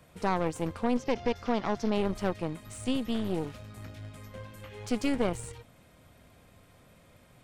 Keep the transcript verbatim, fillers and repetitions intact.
dollars in CoinsBit Bitcoin Ultimatum Token, C B U. To do this,